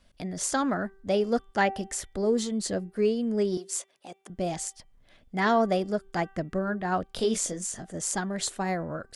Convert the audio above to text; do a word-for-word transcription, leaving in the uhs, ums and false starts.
In the summer, they looked like explosions of green leaves at the best. Now they looked like the burned-out cases of the summer's fireworks.